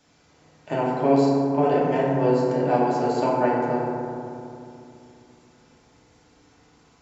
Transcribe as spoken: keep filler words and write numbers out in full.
And of course, all that meant was that I was a songwriter.